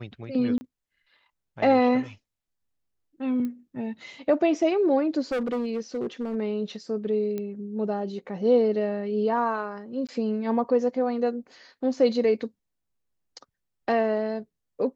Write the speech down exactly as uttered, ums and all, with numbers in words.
Muito, muito Sim. mesmo. A gente É, também. é, é. Eu pensei muito sobre isso ultimamente, sobre mudar de carreira, e ah, enfim, é uma coisa que eu ainda não sei direito é, o